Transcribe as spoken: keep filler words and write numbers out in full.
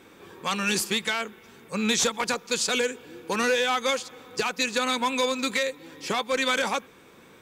মাননীয় স্পিকার, উনিশশো পঁচাত্তর সালের পনেরোই আগস্ট জাতির জনক বঙ্গবন্ধুকে সপরিবারে হত্যা